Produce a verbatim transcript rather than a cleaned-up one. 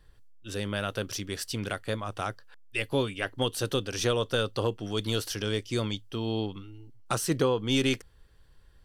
zejména ten příběh s tím drakem a tak. Jako jak moc se to drželo toho původního středověkého mýtu, asi do míry,